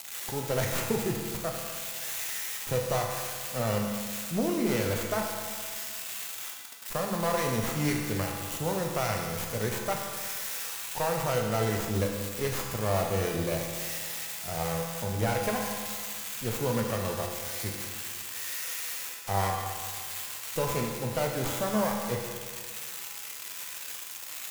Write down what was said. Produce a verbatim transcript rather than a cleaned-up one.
kuuntele kuvittaa. Tota, ähm, mun mielestä Sanna Marinin siirtymä Suomen pääministeristä kansainvälisille estradeille äh, on järkevä ja Suomen kannalta hyvä. Äh, tosin mun täytyy sanoa, että